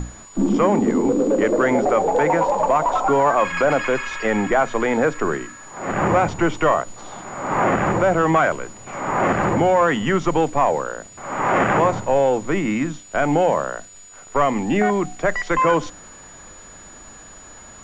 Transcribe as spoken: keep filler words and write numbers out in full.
So new, it brings the biggest box score of benefits in gasoline history. Faster starts, better mileage, more usable power, plus all these and more from new Texaco.